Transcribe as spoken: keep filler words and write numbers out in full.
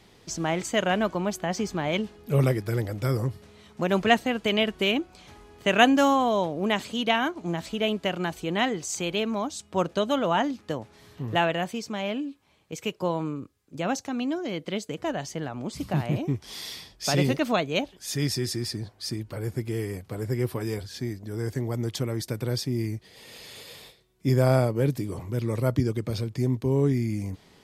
Ismael Serrano, ¿cómo estás, Ismael? Hola, ¿qué tal? Encantado. Bueno, un placer tenerte. Cerrando una gira, una gira internacional, Seremos por todo lo alto. Mm. La verdad, Ismael, es que con ya vas camino de tres décadas en la música, ¿eh? Parece sí, que fue ayer. Sí, sí, sí, sí, sí, parece que parece que fue ayer. Sí, yo de vez en cuando echo la vista atrás y, y da vértigo ver lo rápido que pasa el tiempo y,